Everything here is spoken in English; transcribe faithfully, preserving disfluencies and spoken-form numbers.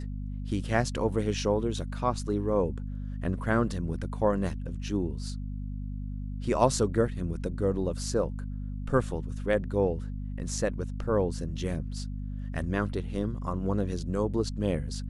he cast over his shoulders a costly robe and crowned him with a coronet of jewels. He also girt him with a girdle of silk, purfled with red gold and set with pearls and gems, and mounted him on one of his noblest mares,